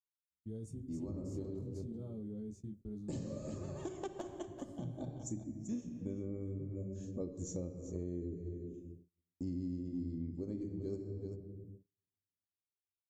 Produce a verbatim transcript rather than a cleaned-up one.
Iba a decir, y sí, bueno, yo, yo, yo, iba a decir, pero eso es sí, no, no, no, no, bautizado. Eh, y bueno, yo, yo, yo